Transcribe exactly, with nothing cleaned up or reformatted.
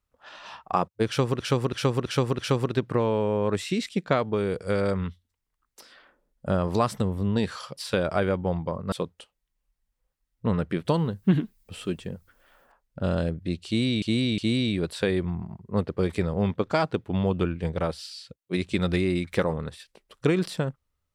А якщо говорити, якщо говорити, якщо говорити, якщо говорити, якщо говорити про російські каби, е, е, власне, в них це авіабомба на сот, ну, на півтонни, mm-hmm. по суті, е, в якій, який оцей, ну, типу, який на УМПК, типу, модуль якраз, який надає їй керованості. Тобто крильця,